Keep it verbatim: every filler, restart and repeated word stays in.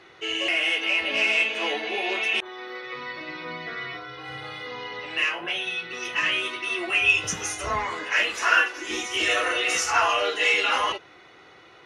And head towards me. Now maybe I'd be way too strong. I can't be fearless all day long.